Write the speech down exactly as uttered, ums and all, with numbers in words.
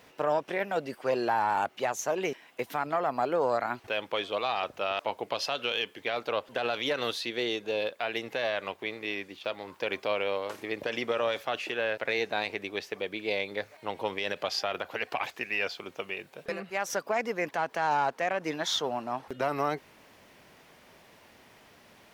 Appropriano di quella piazza lì e fanno la malora. È un po' isolata, poco passaggio e più che altro dalla via non si vede all'interno, quindi diciamo un territorio diventa libero e facile preda anche di queste baby gang. Non conviene passare da quelle parti lì assolutamente. Quella piazza qua è diventata terra di nessuno. Danno anche